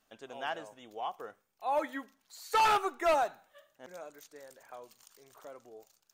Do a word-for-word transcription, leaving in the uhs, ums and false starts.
And then oh, that no. is the Whopper. Oh, you son of a gun! You don't understand how incredible